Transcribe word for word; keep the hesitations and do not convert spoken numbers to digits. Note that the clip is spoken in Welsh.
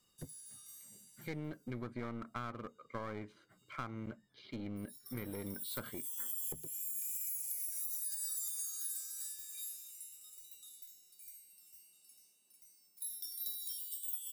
Hyn newyddion ar roedd pan llun melyn sychu.